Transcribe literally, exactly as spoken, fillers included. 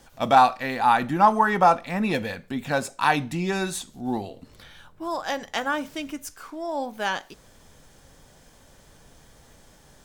about A I. Do not worry about any of it because ideas rule. Well, and, and I think it's cool that